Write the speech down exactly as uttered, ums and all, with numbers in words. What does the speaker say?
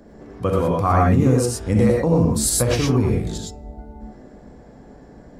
but were pioneers in their own special ways.